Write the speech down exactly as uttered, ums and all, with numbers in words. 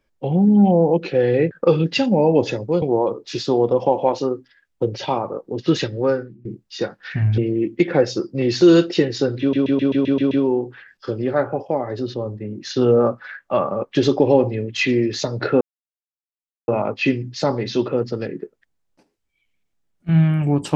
哦，OK，呃，这样哦，我想问我，其实我的画画是很差的，我是想问你一下，嗯。你一开始你是天生就就就就就就很厉害画画，还是说你是呃，就是过后你有去上课啊，去上美术课之类的？嗯，我从